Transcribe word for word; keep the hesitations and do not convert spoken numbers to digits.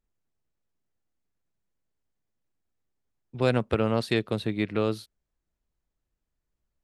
Bueno, pero no, si de conseguirlos